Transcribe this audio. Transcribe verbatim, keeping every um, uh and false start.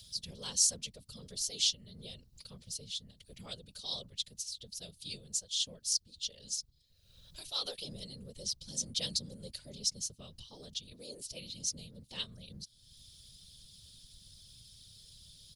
It's our last subject of conversation, and yet conversation that could hardly be called, which consisted of so few and such short speeches. Our father came in, and with his pleasant gentlemanly courteousness of apology, reinstated his name and family.